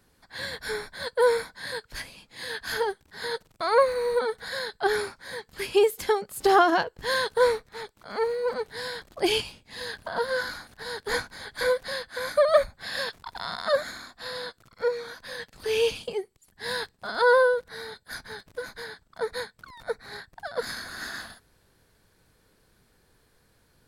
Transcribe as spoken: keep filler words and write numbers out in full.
Please don't stop. Please. Please.